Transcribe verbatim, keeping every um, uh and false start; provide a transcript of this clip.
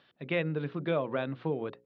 Again the little girl ran forward.